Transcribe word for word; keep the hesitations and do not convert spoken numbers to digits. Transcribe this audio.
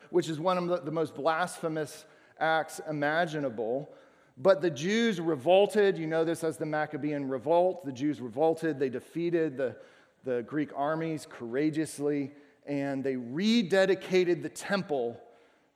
which is one of the most blasphemous acts imaginable. But the Jews revolted. You know this as the Maccabean Revolt. The Jews revolted. They defeated the, the Greek armies courageously, and they rededicated the temple